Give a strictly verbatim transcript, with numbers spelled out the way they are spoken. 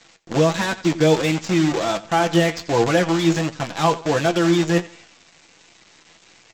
will have to go into uh, projects for whatever reason, come out for another reason.